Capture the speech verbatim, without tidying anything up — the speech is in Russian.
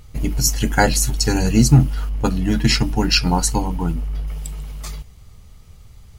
И подстрекательство к терроризму подльют еще больше масла в огонь.